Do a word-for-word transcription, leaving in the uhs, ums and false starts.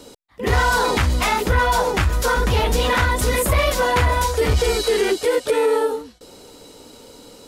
Row and row, for getting on to the saber. Do do do do do do.